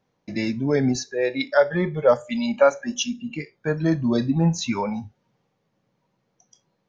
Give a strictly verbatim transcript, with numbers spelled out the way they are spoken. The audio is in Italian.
dei due emisferi avrebbero affinità specifiche per le due dimensioni.